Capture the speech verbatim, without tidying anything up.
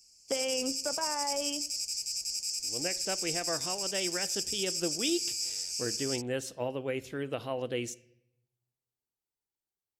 Thanks. Bye-bye. Well, next up, we have our holiday recipe of the week. We're doing this all the way through the holidays